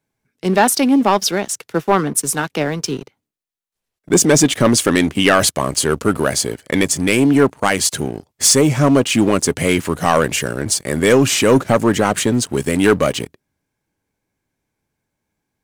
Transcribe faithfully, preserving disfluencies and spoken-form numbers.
Investing involves risk. Performance is not guaranteed. This message comes from N P R sponsor Progressive, and it's Name Your Price tool. Say how much you want to pay for car insurance, and they'll show coverage options within your budget.